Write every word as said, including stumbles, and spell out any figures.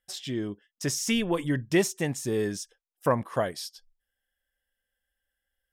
you to see what your distance is from Christ.